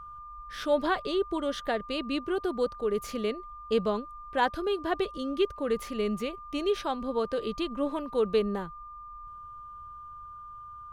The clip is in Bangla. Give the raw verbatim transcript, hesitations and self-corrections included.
শোভা এই পুরস্কার পেয়ে বিব্রত বোধ করেছিলেন এবং প্রাথমিকভাবে ইঙ্গিত করেছিলেন যে তিনি সম্ভবত এটি গ্রহণ করবেন না।